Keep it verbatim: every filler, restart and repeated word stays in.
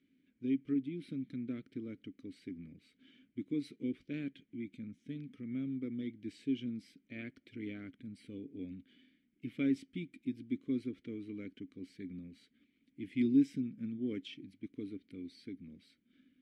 They produce and conduct electrical signals. Because of that, we can think, remember, make decisions, act, react, and so on. If I speak, it's because of those electrical signals. If you listen and watch, it's because of those signals.